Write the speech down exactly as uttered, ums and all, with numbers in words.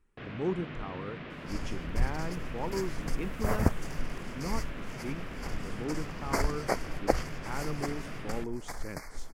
The motive power which in man follows the intellect is not distinct from the motive power which in animals follows sense.